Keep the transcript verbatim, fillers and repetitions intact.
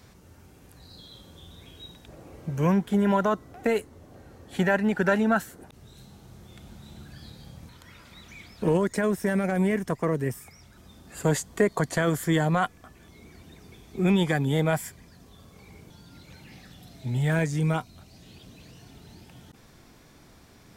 分岐に戻って左に下ります。大茶臼山が見えるところです。そして小茶臼山、海が見えます。宮島。